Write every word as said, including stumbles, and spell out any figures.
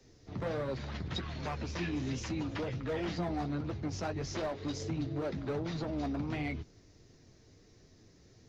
Check out the seas and see what goes on, and look inside yourself and see what goes on. The man